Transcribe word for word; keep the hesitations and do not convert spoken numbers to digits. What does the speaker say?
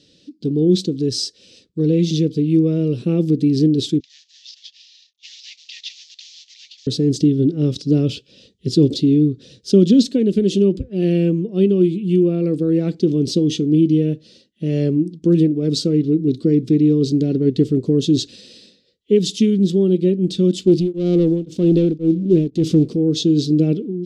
the most of this relationship that you all have with these industry you're saying, Stephen, after that it's up to you. So just kind of finishing up, um, I know you all are very active on social media, um, brilliant website with, with great videos and that about different courses. If students want to get in touch with you all or want to find out about uh, different courses and that,